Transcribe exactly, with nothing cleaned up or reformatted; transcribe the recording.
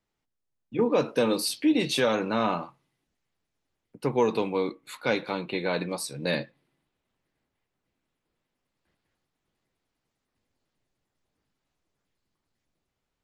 ヨガってあの、スピリチュアルなところとも深い関係がありますよね。